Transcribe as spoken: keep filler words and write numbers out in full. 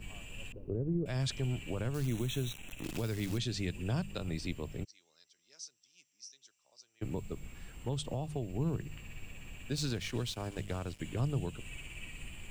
Whatever you ask him, whatever he wishes, whether he wishes he had not done these evil things, he will answer, yes, indeed, these things are causing me the most awful worry. This is a sure sign that God has begun the work of